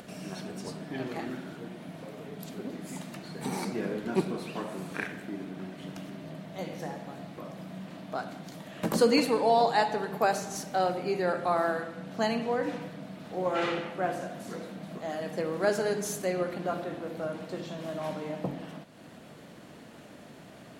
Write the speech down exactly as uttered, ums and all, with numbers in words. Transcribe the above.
Okay. Yeah, they're not supposed to park on fifty feet of the intersection. Exactly. But, so these were all at the requests of either our planning board or residents. And if they were residents, they were conducted with a petition and all the